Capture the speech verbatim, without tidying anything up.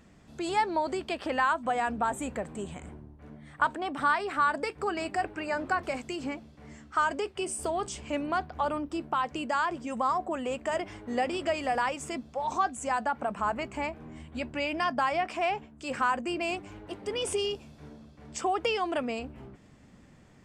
PM Modi के खिलाफ बयानबाजी करती हैं। अपने भाई हार्दिक को लेकर प्रियंका कहती हैं, हार्दिक की सोच, हिम्मत और उनकी पाटीदार युवाओं को लेकर लड़ी गई लड़ाई से बहुत ज्यादा प्रभावित है। ये प्रेरणादायक है कि हार्दिक ने इतनी सी छोटी उम्र में